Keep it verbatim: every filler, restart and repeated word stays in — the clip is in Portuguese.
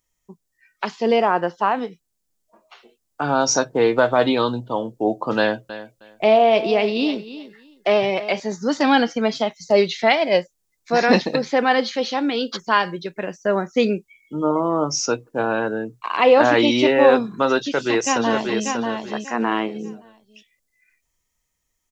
acelerada, sabe? Ah, saquei. Vai variando então um pouco, né? É, e aí, é, essas duas semanas que minha chefe saiu de férias, foram, tipo, semana de fechamento, sabe? De operação, assim. Nossa, cara. Aí eu fiquei, Aí tipo, é uma dor de que cabeça, né? sacanagem, sacanagem, sacanagem.